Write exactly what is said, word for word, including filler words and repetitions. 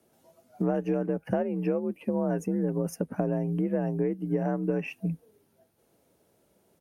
و جالبتر اینجا بود که ما از این لباس پلنگی رنگای دیگه هم داشتیم.